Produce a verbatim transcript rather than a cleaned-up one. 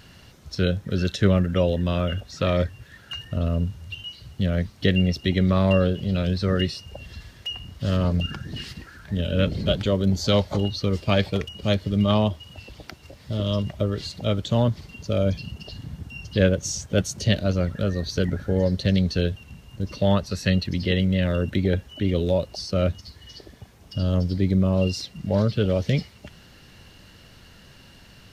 it's a, it was a two hundred dollar mow. So um, you know, getting this bigger mower, you know, is already um, you know, that, that job in itself will sort of pay for pay for the mower um, over its, over time. So yeah, that's that's ten, as I as I've said before, I'm tending to, the clients I seem to be getting now are bigger bigger lots, so um, the bigger mower's warranted, I think.